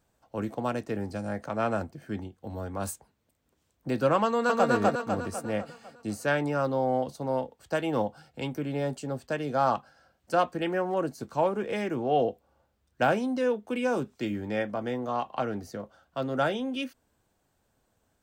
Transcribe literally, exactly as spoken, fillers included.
織り込まれてるんじゃないかななんていうふうに思います。でドラマの中でもですね、実際にあのそのふたりの遠距離恋愛中のふたりがザ・プレミアム・モルツ香るエールを ライン で送り合うっていうね場面があるんですよ。あの ライン ギフト